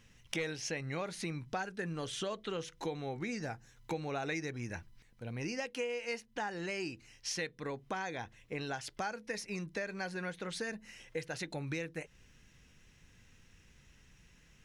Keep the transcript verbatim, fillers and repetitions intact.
que el Señor se imparte en nosotros como vida, como la ley de vida. Pero a medida que esta ley se propaga en las partes internas de nuestro ser, esta se convierte